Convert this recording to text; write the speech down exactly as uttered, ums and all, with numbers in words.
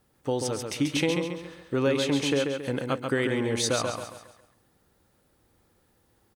of teaching, relationship, and upgrading yourself.